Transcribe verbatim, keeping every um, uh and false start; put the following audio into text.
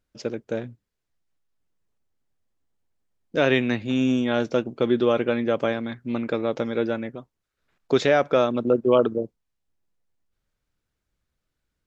अच्छा लगता है। अरे नहीं, आज तक कभी द्वारका नहीं जा पाया मैं, मन कर रहा था मेरा जाने का। कुछ है आपका मतलब जुगाड़ दो।